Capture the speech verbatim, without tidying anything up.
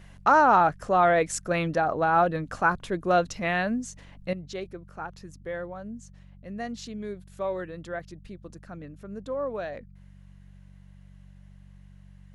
"Ah!" Clara exclaimed out loud and clapped her gloved hands, and Jacob clapped his bare ones, and then she moved forward and directed people to come in from the doorway.